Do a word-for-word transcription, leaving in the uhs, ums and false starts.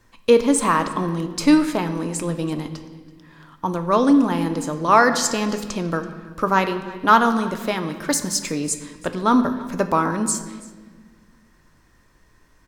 It has had only two families living in it. On the rolling land is a large stand of timber, providing not only the family Christmas trees, but lumber for the barns